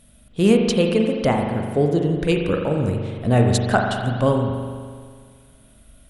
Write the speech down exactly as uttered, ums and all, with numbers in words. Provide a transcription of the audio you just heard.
He had taken the dagger folded in paper only, and I was cut to the bone.